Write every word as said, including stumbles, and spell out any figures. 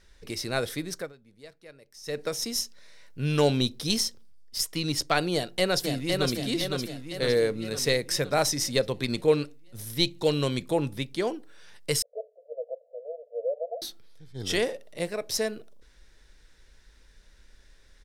και οι συνάδελφοί της κατά τη διάρκεια εξέτασης νομικής στην Ισπανία. Ένας φοιτητής νομικής ε, σε εξετάσεις για το ποινικό δικονομικών δίκαιων και έγραψε